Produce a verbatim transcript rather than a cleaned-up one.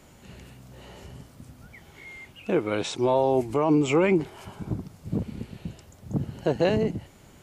A very small bronze ring. Hey, hey.